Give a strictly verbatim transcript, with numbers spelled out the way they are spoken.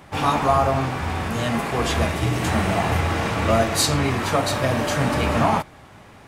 Hot rod them, and then of course you got to keep the trim off. But so many of the trucks have had the trim taken off.